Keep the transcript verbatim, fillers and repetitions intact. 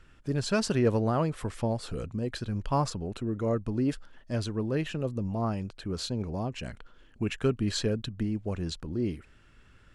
The necessity of allowing for falsehood makes it impossible to regard belief as a relation of the mind to a single object, which could be said to be what is believed.